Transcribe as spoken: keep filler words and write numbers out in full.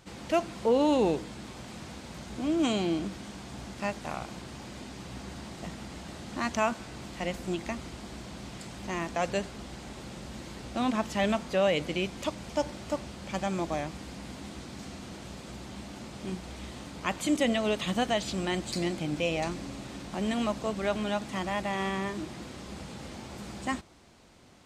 ทุกอูอืม갔다. 자, 하나 더. 잘했으니까. 자, 너도. 너무 밥 잘 먹죠? 애들이 턱턱턱 받아 먹어요. 음. 아침 저녁으로 다섯 알씩만 주면 된대요. 얼른 먹고 무럭무럭 자라라. 자.